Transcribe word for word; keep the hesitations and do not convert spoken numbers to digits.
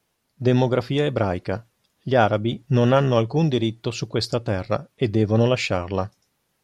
Demografia ebraica: gli arabi non hanno alcun diritto su questa terra e devono lasciarla.